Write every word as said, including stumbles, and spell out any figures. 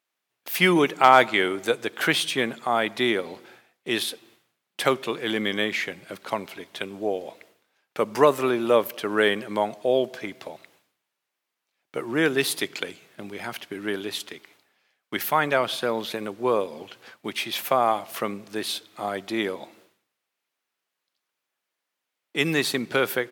Few would argue that the Christian ideal is total elimination of conflict and war, for brotherly love to reign among all people. But realistically, and we have to be realistic, we find ourselves in a world which is far from this ideal. In this imperfect